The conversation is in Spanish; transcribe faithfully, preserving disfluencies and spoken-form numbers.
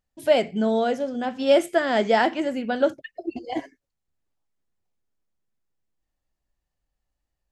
buffet, no, eso es una fiesta, ya que se sirvan los tacos y ya.